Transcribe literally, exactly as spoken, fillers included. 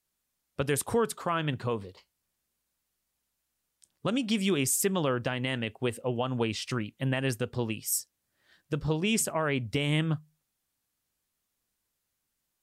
But there's courts, crime, and COVID. Let me give you a similar dynamic with a one-way street, and that is the police. The police are a damn